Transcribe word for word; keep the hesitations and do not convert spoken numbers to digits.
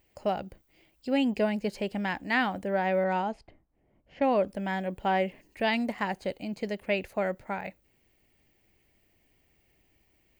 club. You ain't going to take him out now? the driver asked. Sure, the man replied, drawing the hatchet into the crate for a pry.